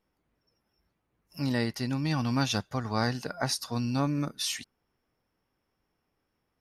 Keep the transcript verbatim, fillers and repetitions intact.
Il a été nommé en hommage à Paul Wild, astronome suisse.